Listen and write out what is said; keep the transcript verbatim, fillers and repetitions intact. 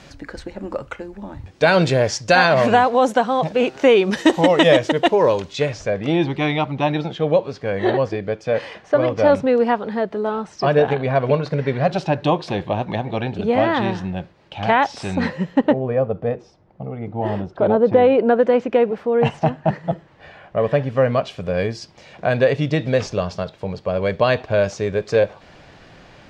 It's because we haven't got a clue why. Down, Jess, down. That, that was the heartbeat theme. Poor, yes, but poor old Jess there. The ears were going up and down. He wasn't sure what was going on, was he? But uh, something well tells me we haven't heard the last of I don't that. think we have. I wonder what's going to be. We had just had dogs so far, haven't we? We haven't got into the yeah. budgies and the cats, cats. and all the other bits. I wonder what iguana's got another day, another day to go before Easter. Right, well, thank you very much for those. And uh, if you did miss last night's performance, by the way, by Percy, that... Uh,